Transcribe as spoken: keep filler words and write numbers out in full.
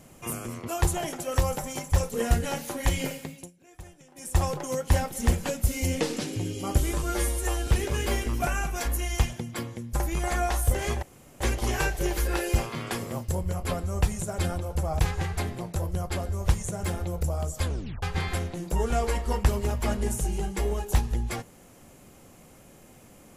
No change on our feet, but we are not free. Living in this outdoor captivity. My people still living in poverty. Fear of sin, you can't be free. We don't come here for no visa, no pass. We don't come here for no visa, no passport. The whole we come down here for the same boat.